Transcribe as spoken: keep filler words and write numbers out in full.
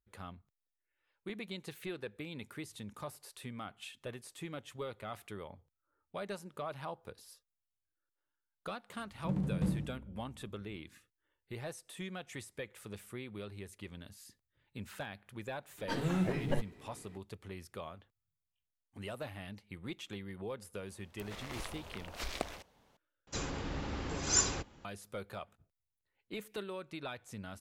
come. We begin to feel that being a Christian costs too much, that it's too much work after all. Why doesn't God help us? God can't help those who don't want to believe. He has too much respect for the free will he has given us. In fact, without faith, it is impossible to please God. On the other hand, he richly rewards those who diligently seek him. I spoke up. If the Lord delights in us,